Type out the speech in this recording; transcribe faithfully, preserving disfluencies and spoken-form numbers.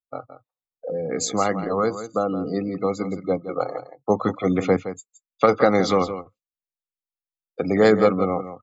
آه، اسمها الجواز بقى، ال- ايه الجواز اللي بجد بقى، يعني فكك من اللي فات. فات كان هزار، اللي جاي ضرب نار.